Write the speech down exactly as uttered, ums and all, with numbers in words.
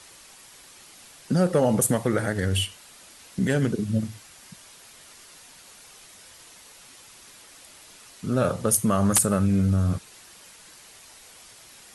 لا طبعا بسمع كل حاجة يا باشا. جامد والله. لا بسمع مثلا